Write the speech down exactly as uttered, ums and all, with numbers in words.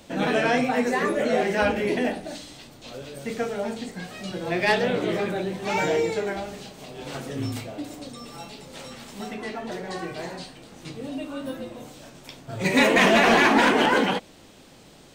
लगा लो